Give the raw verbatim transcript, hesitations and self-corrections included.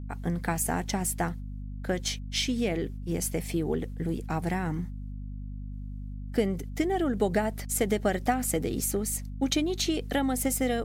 în casa aceasta, căci și el este fiul lui Avraam. Când tânărul bogat se depărtase de Isus, ucenicii rămăseseră